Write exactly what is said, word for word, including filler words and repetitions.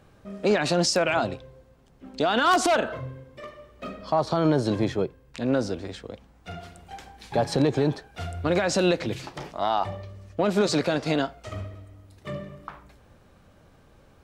اي عشان السعر عالي. يا ناصر خلاص خلينا ننزل فيه شوي. ننزل فيه شوي. قاعد تسلك لي انت؟ ما انا قاعد اسلك لك. اه وين الفلوس اللي كانت هنا؟